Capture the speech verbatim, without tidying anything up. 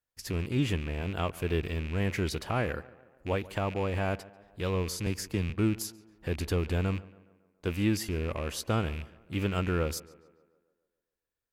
next to an Asian man outfitted in rancher's attire, white cowboy hat, yellow snakeskin boots, head-to-toe denim. The views here are stunning, even under a